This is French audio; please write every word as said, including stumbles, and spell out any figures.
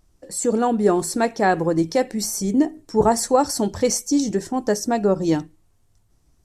sur l'ambiance macabre des Capucines pour asseoir son prestige de fantasmagorien.